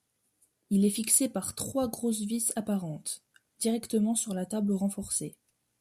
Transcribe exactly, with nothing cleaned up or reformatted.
Il est fixé par trois grosses vis apparentes, directement sur la table renforcée.